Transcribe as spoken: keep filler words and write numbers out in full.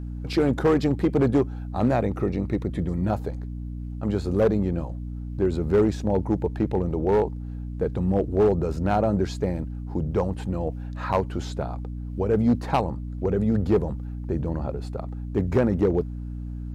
what you're encouraging people to do. I'm not encouraging people to do nothing. I'm just letting you know there's a very small group of people in the world that the world does not understand, who don't know how to stop. Whatever you tell them, whatever you give them, they don't know how to stop. They're gonna get what